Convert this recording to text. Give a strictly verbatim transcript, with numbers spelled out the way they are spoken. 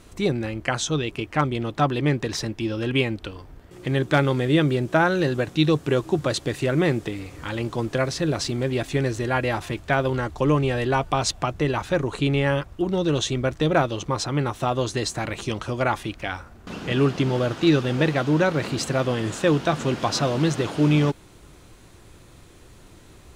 tienda en caso de que cambie notablemente el sentido del viento. En el plano medioambiental, el vertido preocupa especialmente, al encontrarse en las inmediaciones del área afectada una colonia de lapas Patella ferruginea, uno de los invertebrados más amenazados de esta región geográfica. El último vertido de envergadura registrado en Ceuta fue el pasado mes de junio,